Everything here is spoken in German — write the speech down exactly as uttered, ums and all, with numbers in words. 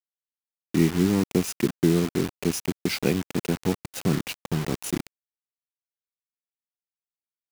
Je höher das Gebirge, desto beschränkter der Horizont, unter sie.